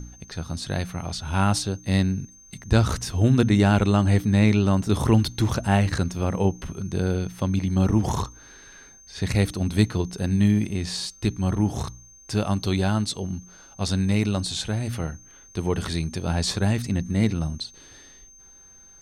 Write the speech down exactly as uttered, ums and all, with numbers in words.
Ik zag een schrijver als Haase en ik dacht, honderden jaren lang heeft Nederland de grond toegeëigend waarop de familie Maroeg zich heeft ontwikkeld. En nu is Tip Maroeg te Antilliaans om als een Nederlandse schrijver te worden gezien, terwijl hij schrijft in het Nederlands.